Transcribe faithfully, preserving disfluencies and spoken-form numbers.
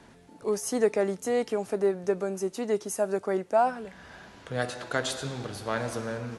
aussi de qualité, qui ont fait des, des bonnes études et qui savent de quoi ils parlent. Понятието качествено образование за мен